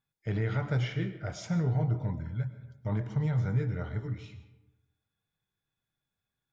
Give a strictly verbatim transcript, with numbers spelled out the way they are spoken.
Elle est rattachée à Saint-Laurent-de-Condel dans les premières années de la Révolution.